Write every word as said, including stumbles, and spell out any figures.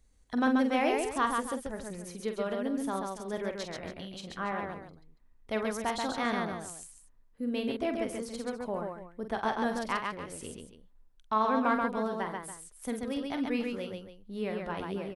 Among the various classes of persons who devoted themselves to literature in ancient Ireland, there were special annalists, who made it their business to record, with the utmost accuracy, all remarkable events, simply and briefly, year by year.